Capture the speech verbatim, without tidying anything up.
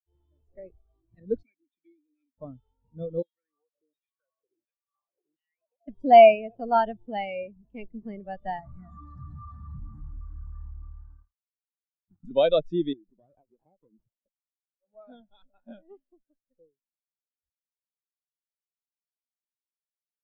Okay, and it looks like what you do is a lot of fun. No, no. To play, it's a lot of play. You can't complain about that. Yeah. Dubai dot T V.